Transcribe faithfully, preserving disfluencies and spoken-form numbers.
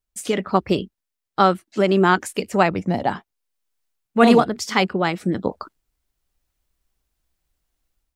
get a copy of Lenny Marks Gets Away with Murder? What oh. do you want them to take away from the book?